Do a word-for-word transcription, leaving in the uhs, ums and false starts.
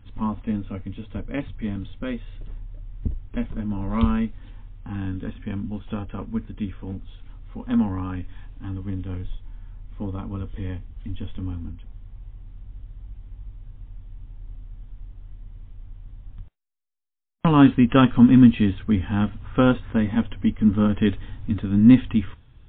passed in, so I can just type S P M space F M R I, and S P M will start up with the defaults for M R I, and the windows for that will appear in just a moment. To analyze the DICOM images we have, first they have to be converted into the nifty